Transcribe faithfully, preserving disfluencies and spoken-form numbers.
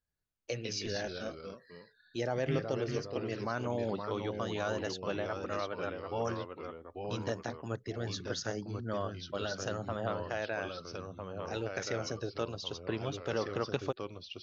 en mi en ciudad, mi ciudad, ¿no? ¿no? Y era verlo todos los días con mi hermano, o yo, yo cuando llegaba de la escuela era poner a ver Dragon Ball, intentar convertirme en Super Saiyajin o, o lanzar una Kamehameha, era algo que hacíamos entre todos nuestros primos, pero creo que fue